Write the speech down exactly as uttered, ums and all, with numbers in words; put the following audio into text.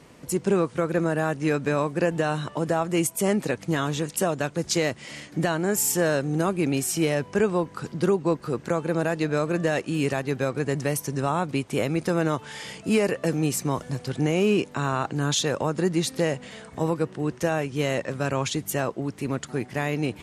Prvog programa Radio Beograda odavde iz centra Knjaževca, odakle će danas mnoge emisije prvog, drugog programa Radio Beograda i Radio Beograda dvesta dva biti emitovano, jer mi smo na turneji, a naše odredište ovoga puta je varošica u Timočkoj krajini.